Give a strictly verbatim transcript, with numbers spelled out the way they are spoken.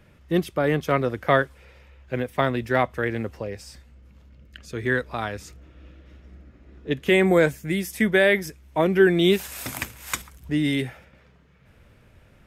inch by inch onto the cart, and it finally dropped right into place. So here it lies. It came with these two bags underneath the